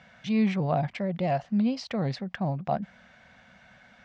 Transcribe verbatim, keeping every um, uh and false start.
As usual after a death, many stories were told about